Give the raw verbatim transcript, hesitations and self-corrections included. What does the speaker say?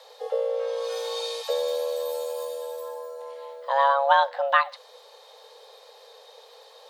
Hello and welcome back to